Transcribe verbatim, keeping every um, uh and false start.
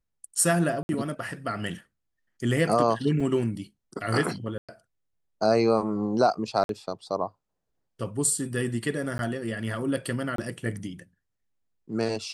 سهله قوي وانا بحب اعملها، اللي هي بتبقى اه. لون ولون دي، عارفها ولا لا؟ ايوه، م- لا مش عارفها بصراحة. طب بص، ده دي كده انا هلاقي يعني هقول لك كمان على اكله جديده. ماشي.